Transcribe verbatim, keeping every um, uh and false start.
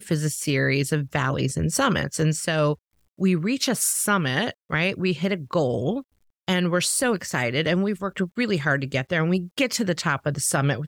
is a series of valleys and summits. And so we reach a summit, right? We hit a goal and we're so excited and we've worked really hard to get there. And we get to the top of the summit with